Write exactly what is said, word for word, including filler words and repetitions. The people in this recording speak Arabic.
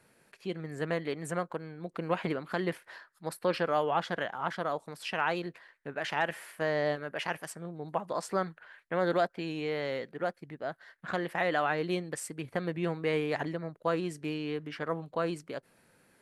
كتير من زمان، لان زمان كان ممكن الواحد يبقى مخلف خمستاشر او عشرة عشرة او خمستاشر عيل، ما بيبقاش عارف آه، ما بيبقاش عارف اساميهم من بعض اصلا. انما دلوقتي آه، دلوقتي بيبقى مخلف عيل او عيلين بس بيهتم بيهم، بيعلمهم كويس، بي- بيشربهم كويس،